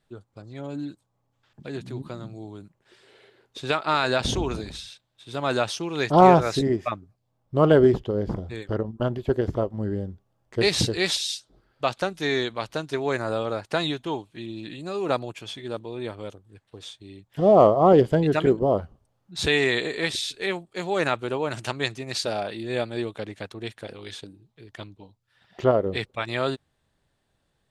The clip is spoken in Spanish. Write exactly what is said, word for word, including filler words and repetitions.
Español. Ahí lo estoy buscando en Google. Se llama, ah, Las Urdes. Se llama Las Urdes Ah, Tierra Sin sí, Pan. no la he visto esa, Eh, pero me han dicho que está muy bien. Que es, es, que es- es bastante, bastante buena, la verdad. Está en YouTube y, y no dura mucho, así que la podrías ver después. Y, Ah, ah, y está en y YouTube. también, Ah, sí, e- es, es, es buena, pero bueno, también tiene esa idea medio caricaturesca de lo que es el, el campo claro. español.